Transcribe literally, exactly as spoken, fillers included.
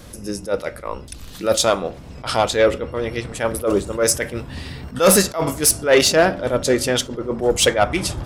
This Datacron. Dlaczego? Aha, czy ja już go pewnie kiedyś musiałem zdobyć, no bo jest w takim dosyć obvious place'ie, raczej ciężko by go było przegapić.